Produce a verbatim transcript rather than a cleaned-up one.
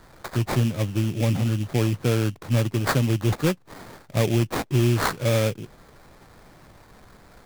section of the one hundred forty-third Connecticut Assembly District, uh, which is uh,